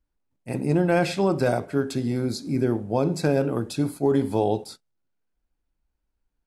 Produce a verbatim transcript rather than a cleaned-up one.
an international adapter to use either one ten or two forty volt,